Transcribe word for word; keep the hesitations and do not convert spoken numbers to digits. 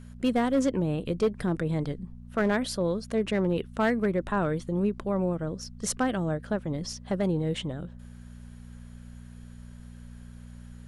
Be that as it may, it did comprehend it. For in our souls there germinate far greater powers than we poor mortals, despite all our cleverness, have any notion of.